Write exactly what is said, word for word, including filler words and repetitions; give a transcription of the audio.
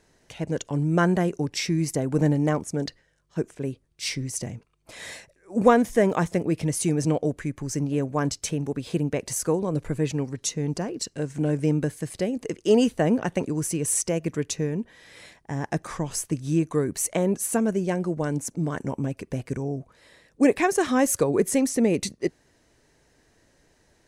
Cabinet on Monday or Tuesday with an announcement, hopefully Tuesday. One thing I think we can assume is not all pupils in year one to ten will be heading back to school on the provisional return date of November fifteenth. If anything, I think you will see a staggered return uh, across the year groups, and some of the younger ones might not make it back at all. When it comes to high school, it seems to me it, it